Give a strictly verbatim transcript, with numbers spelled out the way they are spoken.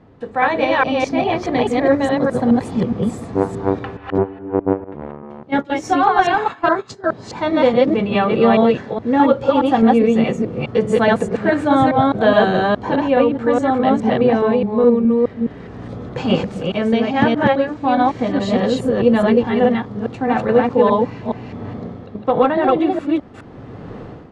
Friday, and tonight, and remember some mistakes. Now, if you saw my Archer pendant video, you'll know what paints I'm using. It's like the Prism, the Pebeo Prism, and Pebeo Moon paints. And they have my funnel finishes, you know, they kind of turn out really cool. But what I'm going to do for